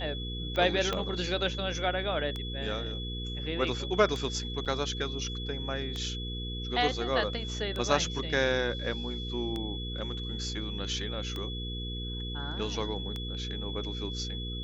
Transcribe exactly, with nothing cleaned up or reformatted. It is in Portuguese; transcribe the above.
É, vai ver o número de jogadores que estão a jogar agora, é tipo, é, yeah, yeah. é ridículo. O Battlefield, o Battlefield cinco, por acaso, acho que é dos que tem mais jogadores é, agora. Tem mas bem, acho porque é, é, muito, é muito conhecido na China, acho eu. Ah. Eles jogam muito na China, o Battlefield cinco.